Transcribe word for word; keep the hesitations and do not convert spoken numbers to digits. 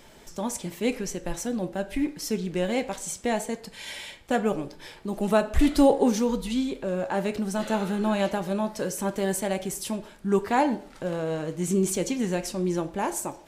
Ce qui a fait que ces personnes n'ont pas pu se libérer et participer à cette table ronde. Donc on va plutôt aujourd'hui, euh, avec nos intervenants et intervenantes, s'intéresser à la question locale euh, des initiatives, des actions mises en place.